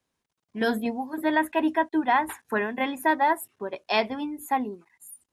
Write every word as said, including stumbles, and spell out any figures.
Los dibujos de las caricaturas fueron realizadas por Edwin Salinas.